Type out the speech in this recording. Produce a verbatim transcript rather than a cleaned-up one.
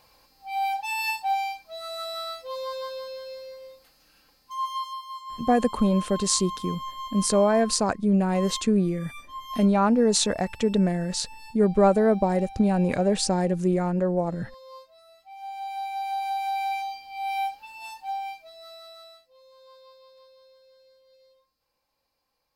By the Queen for to seek you, and so I have sought you nigh this two year. And yonder is Sir Ector de Maris, your brother abideth me on the other side of the yonder water.